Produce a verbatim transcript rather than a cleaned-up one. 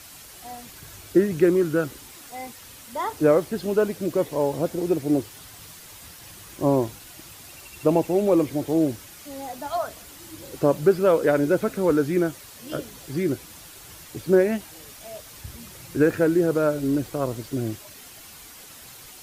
ايه الجميل ده؟ ده لو عرفت اسمه ده ليك مكافأة اهو. هات العود اللي في النص. اه ده مطعوم ولا مش مطعوم؟ ده عود. طب بذرة يعني ده فاكهة ولا زينة؟ زينة. زينة. اسمها ايه؟ ده يخليها بقى الناس تعرف اسمها ايه.